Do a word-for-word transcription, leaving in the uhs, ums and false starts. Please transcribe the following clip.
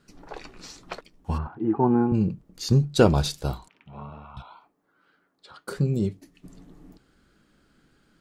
와, 이거는 진짜 맛있다. 와, 자, 큰 입.